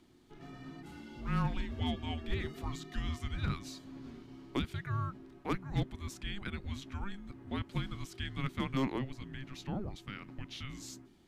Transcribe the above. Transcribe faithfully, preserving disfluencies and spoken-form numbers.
Fairly well-known game for as good as it is. I figured I grew up with this game, and it was during my playing of this game that I found out I was a major Star Wars fan, which is